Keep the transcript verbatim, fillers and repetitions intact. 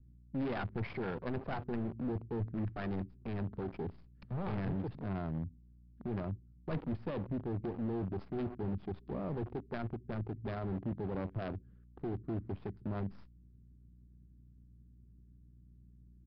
Yeah, for sure. And it's happening with both refinance and purchase. Oh, and, um, you know, like you said, people get lulled to sleep when it's just, well, they tick down, tick down, tick down, and people that I've had pull through for six months,